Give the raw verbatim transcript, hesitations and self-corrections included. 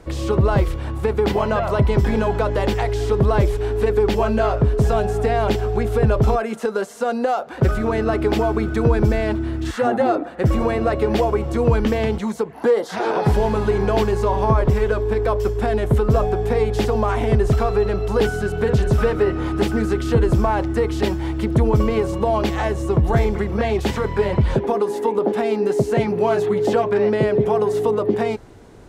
Extra life, vivid one up like Gambino got that extra life. Vivid one up, sun's down, we finna party till the sun up. If you ain't liking what we doing, man, shut up. If you ain't liking what we doing, man, you's a bitch. I'm formerly known as a hard hitter. Pick up the pen and fill up the page till my hand is covered in bliss. This bitch is vivid, this music shit is my addiction. Keep doing me as long as the rain remains dripping. Puddles full of pain, the same ones we jumping, man. Puddles full of pain.